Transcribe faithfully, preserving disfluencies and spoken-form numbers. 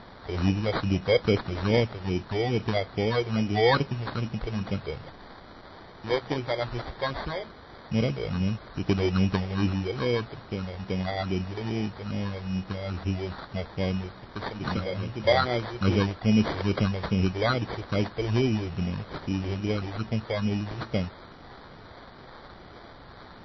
Ele vai facilitar para as plantas, voltando para fora, agora começando com o caminho cantando. Logo que ele está nessa situação, não é bom, né? Porque daí não tem energia elétrica, não tem água direita, né? Não tem as ruas na forma de saneamento básico. Mas ela, como esses loteamentos são regulares, você faz pelo reuso, né? Você regulariza conforme eles estão.